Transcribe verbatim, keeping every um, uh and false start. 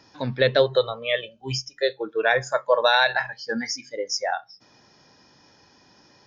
completa autonomía lingüística y cultural fue acordada a las regiones diferenciadas.